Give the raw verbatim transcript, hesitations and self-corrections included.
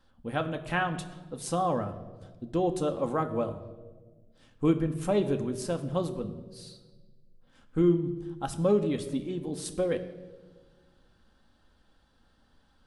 We have an account of Sarah, the daughter of Raguel, who had been favoured with seven husbands, whom Asmodeus, the evil spirit,